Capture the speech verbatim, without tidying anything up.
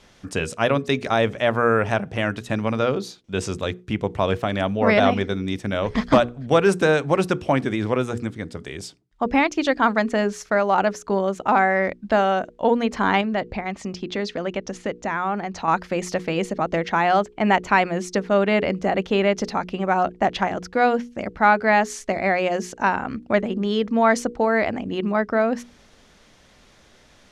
I don't think I've ever had a parent attend one of those. This is like people probably finding out more really? about me than they need to know. But what is the what is the point of these? What is the significance of these? Well, parent-teacher conferences for a lot of schools are the only time that parents and teachers really get to sit down and talk face-to-face about their child. And that time is devoted and dedicated to talking about that child's growth, their progress, their areas um, where they need more support and they need more growth.